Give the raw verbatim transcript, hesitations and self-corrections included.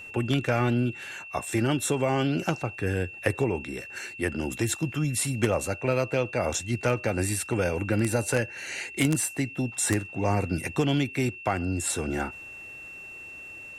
podnikání a financování a také ekologie. Jednou z diskutujících byla zakladatelka a ředitelka neziskové organizace Institut cirkulární ekonomiky paní Soňa